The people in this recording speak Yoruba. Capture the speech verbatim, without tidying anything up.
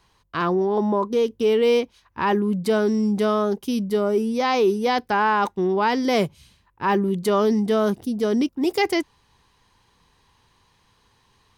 àwọn ọmọ kékeré àlùjọ̀njọ̀n kíjọ ìyá ìyàtà àkùnwálẹ̀ àlùjọ̀njọ̀n kíjọ ní kété